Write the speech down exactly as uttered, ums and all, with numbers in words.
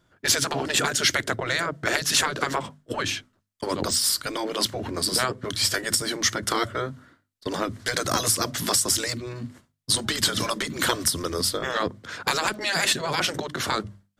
Ist jetzt aber auch nicht allzu spektakulär, behält sich halt einfach ruhig. Aber so. Das ist genau wie das Buch. Und das ist ja. wirklich, da geht es nicht um Spektakel, sondern halt bildet alles ab, was das Leben so bietet oder bieten kann zumindest. Ja. Ja. Also hat mir echt überraschend gut gefallen.